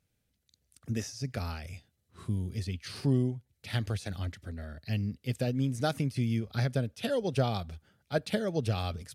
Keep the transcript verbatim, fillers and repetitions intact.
this is a guy who is a true ten percent entrepreneur. And if that means nothing to you, I have done a terrible job, a terrible job